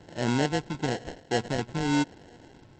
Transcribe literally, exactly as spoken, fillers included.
and never forget that I paid